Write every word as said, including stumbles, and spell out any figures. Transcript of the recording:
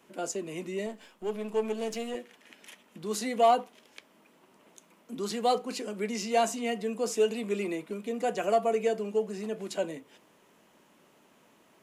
पैसे नहीं दिए हैं वो भी इनको मिलने चाहिए। दूसरी बात दूसरी बात कुछ बीडीसी ऐसी हैं जिनको सैलरी मिली नहीं, क्योंकि इनका झगड़ा पड़ गया तो उनको किसी ने पूछा नहीं।